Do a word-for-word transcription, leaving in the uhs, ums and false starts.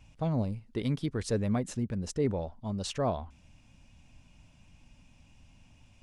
Finally, the innkeeper said they might sleep in the stable, on the straw.